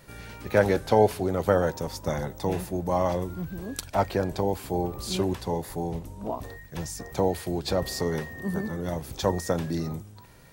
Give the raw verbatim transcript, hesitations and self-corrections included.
You can get tofu in a variety of style. Tofu ball, mm-hmm. Akan tofu, stew tofu, wow. Tofu, chop suey. Mm-hmm. And we have chunks and bean.